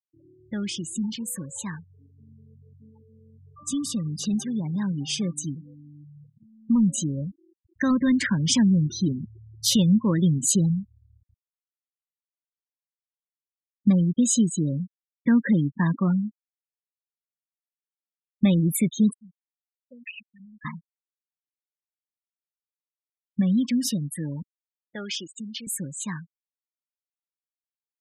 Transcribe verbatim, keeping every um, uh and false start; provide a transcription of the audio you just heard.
都是心之所向。精选全球原料与设计，梦洁高端床上用品全国领先，每一个细节都可以发光，每一次贴近都是温暖，每一种选择都是心之所向。